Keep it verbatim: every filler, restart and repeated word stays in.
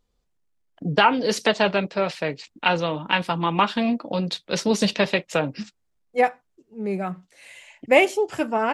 Dann ist better than perfect. Also einfach mal machen und es muss nicht perfekt sein. Ja, mega. Welchen Privat-